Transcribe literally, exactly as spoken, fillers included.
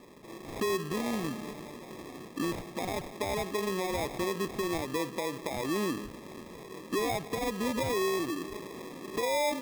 Segundo, espaço para a comemoração do senador Paulo Paim, eu até digo a ele,